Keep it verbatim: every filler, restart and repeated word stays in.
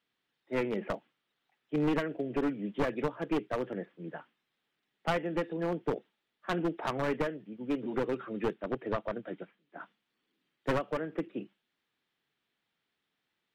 대응해서 긴밀한 공조를 유지하기로 합의했다고 전했습니다. 바이든 대통령은 또 한국 방어에 대한 미국의 노력을 강조했다고 백악관은 밝혔습니다. 백악관은 특히